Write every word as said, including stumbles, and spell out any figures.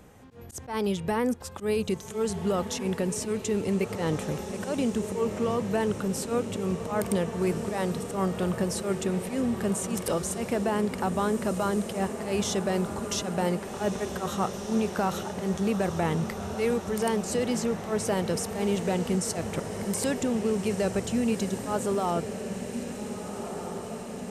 Spanish banks created first blockchain consortium in the country. According to Folklore Bank Consortium, partnered with Grant Thornton Consortium Film, consists of Seca Bank, Abanca Bankia, CaixaBank, Cutxabank, Ibercaja, Unicaja and Liberbank. They represent thirty-three percent of Spanish banking sector. Consortium will give the opportunity to puzzle out